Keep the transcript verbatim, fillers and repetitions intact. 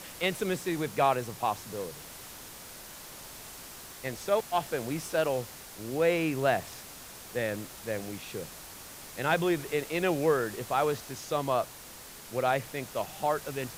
Intimacy with God is a possibility. And so often we settle way less than, than we should. And I believe in, in a word, if I was to sum up what I think the heart of intimacy